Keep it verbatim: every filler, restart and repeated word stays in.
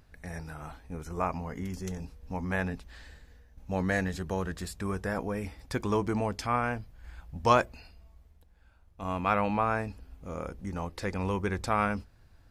and uh, it was a lot more easy and more managed, more manageable to just do it that way. It took a little bit more time, but um, I don't mind, uh, you know, taking a little bit of time.